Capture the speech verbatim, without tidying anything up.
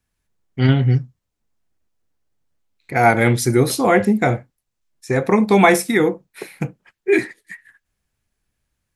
Uhum. Caramba, você deu sorte, hein, cara? Você aprontou mais que eu.